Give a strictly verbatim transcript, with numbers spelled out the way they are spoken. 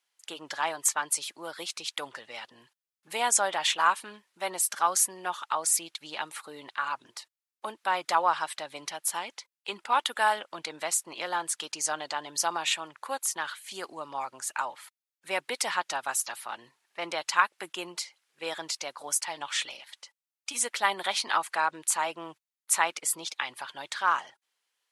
gegen dreiundzwanzig Uhr richtig dunkel werden. Wer soll da schlafen, wenn es draußen noch aussieht wie am frühen Abend? Und bei dauerhafter Winterzeit? In Portugal und im Westen Irlands geht die Sonne dann im Sommer schon kurz nach vier Uhr morgens auf. Wer bitte hat da was davon, wenn der Tag beginnt, während der Großteil noch schläft? Diese kleinen Rechenaufgaben zeigen, Zeit ist nicht einfach neutral.